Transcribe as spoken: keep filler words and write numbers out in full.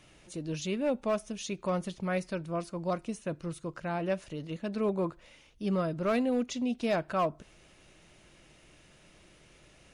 je doživeo postavši koncertmajstor dvorskog orkestra pruskog kralja Fridriha drugog. Imao je brojne učenike, a kao